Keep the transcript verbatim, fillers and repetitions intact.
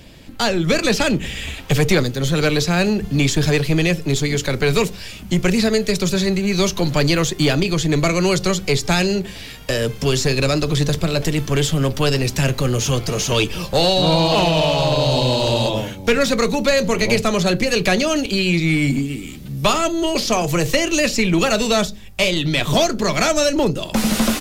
Albert Lesan. Efectivamente, no soy Albert Lesan, ni soy Javier Jiménez, ni soy Óscar Pérez Dolz. Y precisamente estos tres individuos, compañeros y amigos, sin embargo, nuestros, están eh, pues eh, grabando cositas para la tele y por eso no pueden estar con nosotros hoy. ¡Oh! oh. Pero no se preocupen, porque aquí estamos al pie del cañón y vamos a ofrecerles, sin lugar a dudas, el mejor programa del mundo.